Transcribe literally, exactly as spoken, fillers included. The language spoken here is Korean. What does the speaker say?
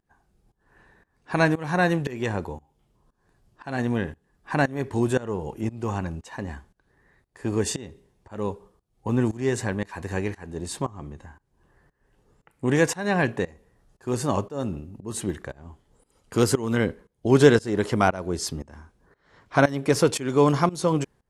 하나님을 하나님 되게 하고 하나님을 하나님의 보좌로 인도하는 찬양, 그것이 바로 오늘 우리의 삶에 가득하길 간절히 소망합니다. 우리가 찬양할 때 그것은 어떤 모습일까요? 그것을 오늘 오 절에서 이렇게 말하고 있습니다. 하나님께서 즐거운 함성 중